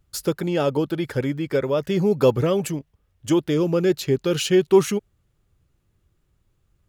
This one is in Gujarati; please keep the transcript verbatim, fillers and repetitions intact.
પુસ્તકની આગોતરી ખરીદી કરવાથી હું ગભરાઉં છું. જો તેઓ મને છેતરશે તો શું?